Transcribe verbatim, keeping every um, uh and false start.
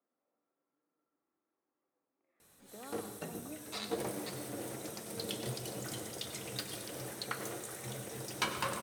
Да, конечно.